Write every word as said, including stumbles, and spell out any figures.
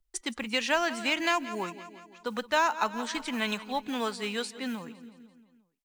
Ты придержала дверь ногой, чтобы та оглушительно не хлопнула за ее спиной.